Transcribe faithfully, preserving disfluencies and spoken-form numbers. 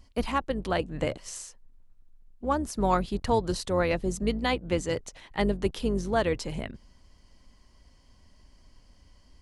It happened like this. Once more he told the story of his midnight visit and of the king's letter to him.